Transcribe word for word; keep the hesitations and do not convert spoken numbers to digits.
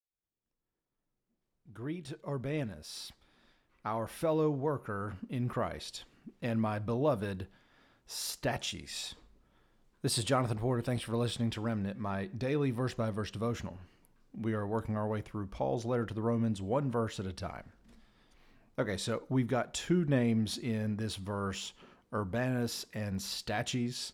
Greet Urbanus, our fellow worker in Christ, and my beloved Stachys. This is Jonathan Porter. Thanks for listening to Remnant, my daily verse-by-verse devotional. We are working our way through Paul's letter to the Romans, one verse at a time. Okay, so we've got two names in this verse, Urbanus and Stachys.